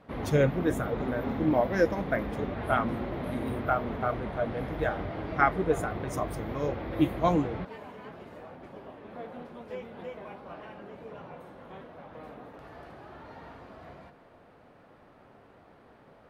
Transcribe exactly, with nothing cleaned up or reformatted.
เชิญผู้โดยสารคนนั้นคุณหมอก็จะต้องแต่งชุดตามตามตามเป็นไพลเมนทุกอย่างพาผู้โดยสารไปสอบสวนโรคอีกห้องหนึ่ง